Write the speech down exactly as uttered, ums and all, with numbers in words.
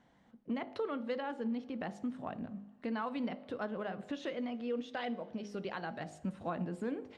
Neptun und Widder sind nicht die besten Freunde. Genau wie Neptun oder Fische, Energie und Steinbock nicht so die allerbesten Freunde sind.